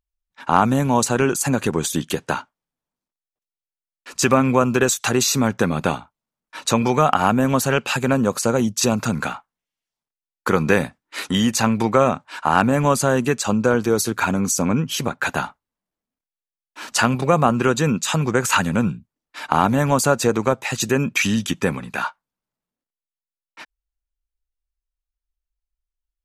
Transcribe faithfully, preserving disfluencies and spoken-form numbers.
암행어사를 생각해 볼 수 있겠다. 지방관들의 수탈이 심할 때마다 정부가 암행어사를 파견한 역사가 있지 않던가. 그런데 이 장부가 암행어사에게 전달되었을 가능성은 희박하다. 장부가 만들어진 천구백사 년은 암행어사 제도가 폐지된 뒤이기 때문이다.